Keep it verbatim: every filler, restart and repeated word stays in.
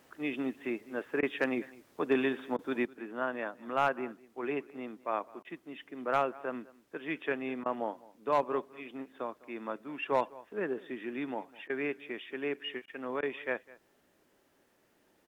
knjižnici na srečanjih. Podelili smo tudi priznanja mladim, poletnim pa počitniškim bralcem. Tržičani imamo dobro knjižnico, ki ima dušo. Seveda si želimo še večje, še lepše, še novejše.